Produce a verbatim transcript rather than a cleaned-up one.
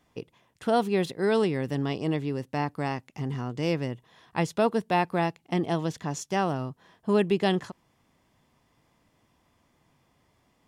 Twelve years earlier than my interview with Bachrach and Hal David, I spoke with Bachrach and Elvis Costello, who had begun